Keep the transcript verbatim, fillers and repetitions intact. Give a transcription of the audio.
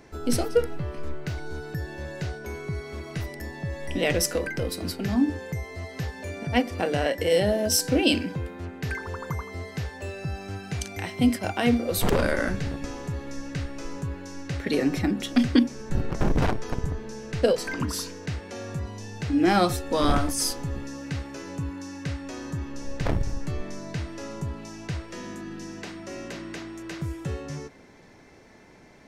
You sounds so... Yeah, just go with those ones for now. My color is green. I think her eyebrows were pretty unkempt. Those ones. The mouth was...